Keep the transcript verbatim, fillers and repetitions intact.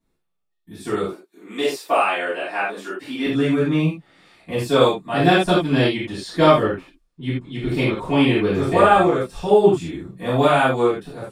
sort of misfire that happens repeatedly with me. And so, my, and that's something that you discovered. You you became acquainted with it. What I would have told you, and what I would have